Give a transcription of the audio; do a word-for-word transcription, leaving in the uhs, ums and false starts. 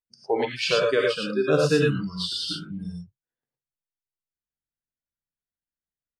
komik bir şarkı yapacağım diye daha sevmiyorum.